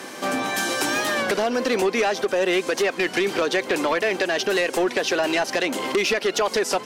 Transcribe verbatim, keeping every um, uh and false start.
प्रधानमंत्री मोदी आज दोपहर एक बजे अपने dream project Noida international airport का शिलान्यास करेंगे। एशिया के चौथे